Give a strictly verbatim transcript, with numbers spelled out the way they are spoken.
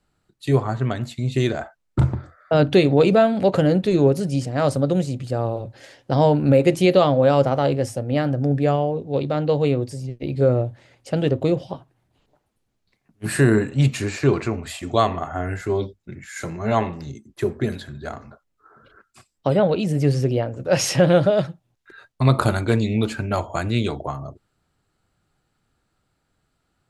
就还是蛮清晰的。呃，对，我一般我可能对我自己想要什么东西比较，然后每个阶段我要达到一个什么样的目标，我一般都会有自己的一个相对的规划。你是一直是有这种习惯吗？还是说什么让你就变成这样的？好像我一直就是这个样子的。那么可能跟您的成长环境有关了。